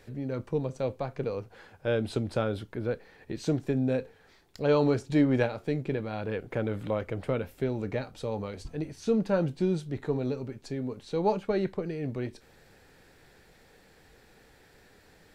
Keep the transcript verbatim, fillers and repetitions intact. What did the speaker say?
you know, pull myself back a little um, sometimes, because I, it's something that I almost do without thinking about it, kind of like I'm trying to fill the gaps almost, and it sometimes does become a little bit too much. So watch where you're putting it in, but it's